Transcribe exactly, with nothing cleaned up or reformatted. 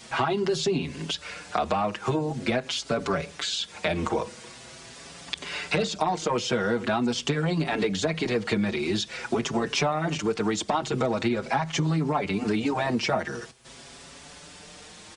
behind the scenes about who gets the breaks, end quote. Hiss also served on the steering and executive committees which were charged with the responsibility of actually writing the U N Charter.